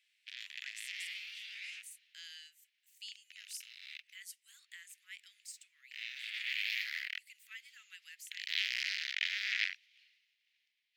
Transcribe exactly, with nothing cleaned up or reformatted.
of feeding your soul, as well as my own story. You can find it on my website.